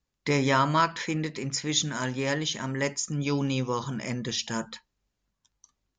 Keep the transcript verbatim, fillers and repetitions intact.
Der Jahrmarkt findet inzwischen alljährlich am letzten Juniwochenende statt.